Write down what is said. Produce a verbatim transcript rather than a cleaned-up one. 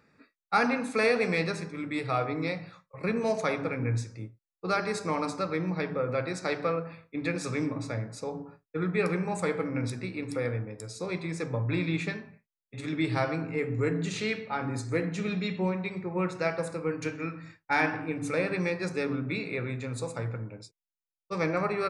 And in flare images, it will be having a rim of hyper intensity. So that is known as the rim hyper, that is hyper intense rim sign. So there will be a rim of hyper intensity in flare images. So it is a bubbly lesion. It will be having a wedge shape, and this wedge will be pointing towards that of the ventricle, and in flare images there will be a regions of hyperintensity. So whenever you are